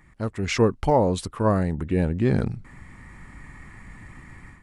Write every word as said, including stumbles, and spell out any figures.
After a short pause, the crying began again.